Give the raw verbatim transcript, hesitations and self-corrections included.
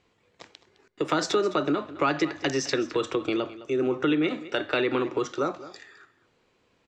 First வந்து பார்த்தீங்கன்னா project assistant post ஓகேங்களா. இது முற்றிலுமே தற்காலிகமான போஸ்ட்டு தான்.